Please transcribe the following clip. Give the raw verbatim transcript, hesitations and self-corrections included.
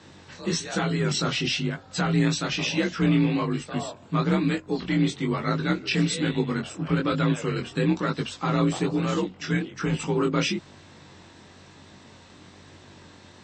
ეს ძალიან საშიშია, ძალიან საშიშია ჩვენი მომავლისთვის, მაგრამ მე ოპტიმისტი ვარ, რადგან ჩემს მეგობრებს, უფლებადამცველებს, დემოკრატებს არავის ეგუნა, რომ ჩვენ ჩვენ ცხოვრებაში